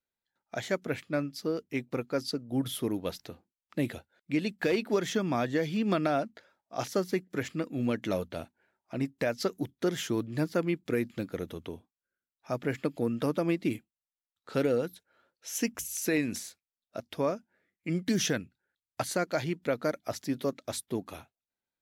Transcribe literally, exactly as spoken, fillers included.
अशा प्रश्नांचं एक प्रकारचं गूढ स्वरूप असतं, नाही का? गेली कैक वर्ष माझ्याही मनात असाच एक प्रश्न उमटला होता आणि त्याचं उत्तर शोधण्याचा मी प्रयत्न करत होतो. हा प्रश्न कोणता होता माहिती? खरंच सिक्स्थ सेन्स अथवा इंट्युशन असा काही प्रकार अस्तित्वात असतो का?